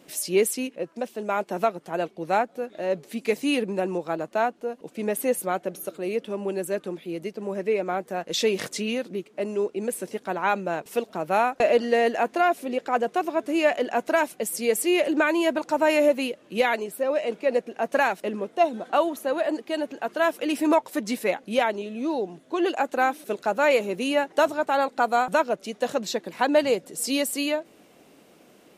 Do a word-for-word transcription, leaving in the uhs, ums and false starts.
السياسي تمثل معناتها ضغط على القضاة في كثير من المغالطات وفي مساس معناتها باستقلاليتهم ونزاهتهم وحياديتهم، وهذا معناتها شيء خطير لأنه يمس الثقة العامة في القضاء. الأطراف اللي قاعدة تضغط هي الأطراف السياسية المعنية بالقضايا هذه، يعني سواء كانت الأطراف المتهمة أو سواء كانت الأطراف اللي في موقف الدفاع. يعني اليوم كل الأطراف في القضايا هذه تضغط على القضاء ضغط يتخذ شكل حملات سياسية.